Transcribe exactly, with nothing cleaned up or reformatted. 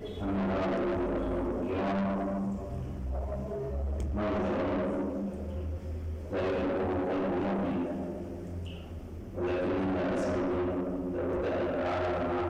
ولكنها أسباب لابد أن أعلم